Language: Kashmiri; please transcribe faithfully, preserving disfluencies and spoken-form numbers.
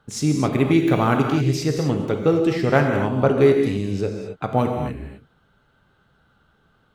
سی مغربی کمانڈ کی حیثیت منتقل تہٕ شُراہ نومبر گٔیہِ تِہنٛز اپوائنٹمنٹ۔